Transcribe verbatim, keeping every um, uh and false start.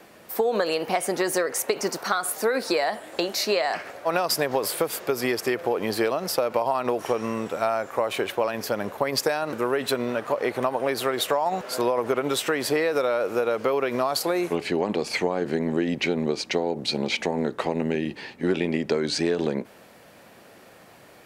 Four million passengers are expected to pass through here each year. Well, Nelson Airport's fifth busiest airport in New Zealand, so behind Auckland, uh, Christchurch, Wellington and Queenstown. The region economically is really strong. There's a lot of good industries here that are, that are building nicely. Well, if you want a thriving region with jobs and a strong economy, you really need those air links.